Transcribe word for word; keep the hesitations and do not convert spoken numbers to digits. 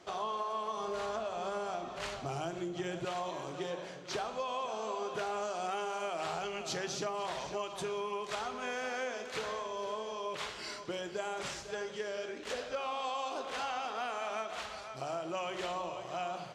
من گدای جوادم، چشامو تو غم تو به دست گریه دادم. حالا یا